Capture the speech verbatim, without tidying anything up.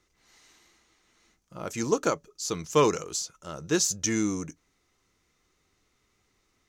Uh, if you look up some photos, uh, this dude